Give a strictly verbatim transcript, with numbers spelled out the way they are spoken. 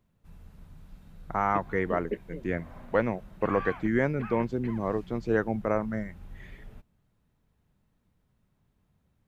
Ah, ok, vale, te entiendo. Bueno, por lo que estoy viendo, entonces mi mejor opción sería comprarme